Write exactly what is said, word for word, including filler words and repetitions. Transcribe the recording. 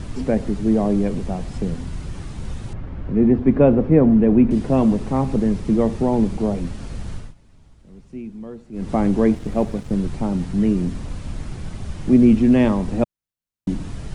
as we are yet without sin. And it is because of him that we can come with confidence to your throne of grace and receive mercy and find grace to help us in the time of need. We need you now to help